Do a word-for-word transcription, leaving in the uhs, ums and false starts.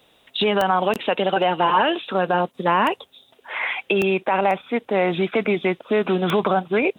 Je viens d'un endroit qui s'appelle Roberval, sur le bord du lac. Et par la suite, j'ai fait des études au Nouveau-Brunswick.